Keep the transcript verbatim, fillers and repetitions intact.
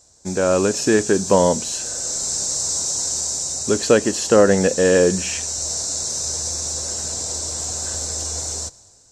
And uh, let's see if it bumps. Looks like it's starting to edge.